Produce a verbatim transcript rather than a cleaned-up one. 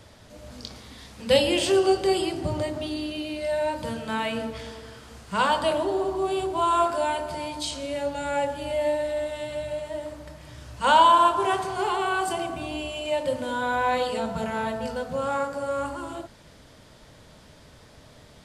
Да и жила, да и была бедной, а другой богатый человек. А брат Лазарь бедный обрамила богатый.